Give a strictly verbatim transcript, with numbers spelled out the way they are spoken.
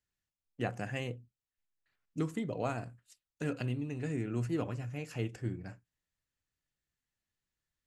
อยากจะให้ลูฟี่บอกว่าเอออันนี้นิดนึงก็คือลูฟี่บอกว่าอยากให้ใครถือนะ